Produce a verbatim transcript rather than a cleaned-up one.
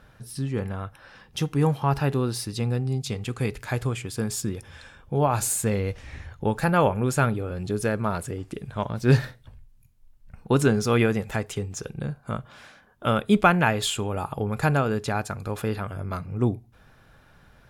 资源啊，就不用花太多的时间跟金钱就可以开拓学生的视野。哇塞，我看到网络上有人就在骂这一点、哦、就是我只能说有点太天真了、啊、呃，一般来说啦，我们看到的家长都非常的忙碌，